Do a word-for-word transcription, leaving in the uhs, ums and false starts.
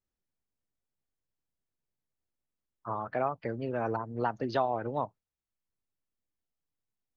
Ờ, cái đó kiểu như là làm làm tự do rồi đúng không?